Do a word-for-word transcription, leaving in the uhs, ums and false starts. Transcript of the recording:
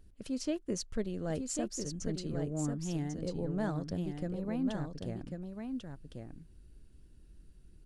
If you take this pretty light substance into your warm hand, it will melt and become a raindrop again.